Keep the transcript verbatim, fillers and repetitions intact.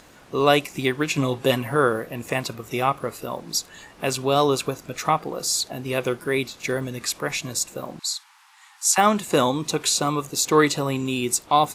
like the original Ben-Hur and Phantom of the Opera films, as well as with Metropolis and the other great German expressionist films. Sound film took some of the storytelling needs off